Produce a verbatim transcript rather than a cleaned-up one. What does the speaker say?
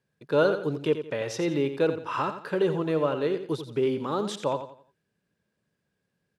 कर उनके पैसे लेकर भाग खड़े होने वाले उस बेईमान स्टॉक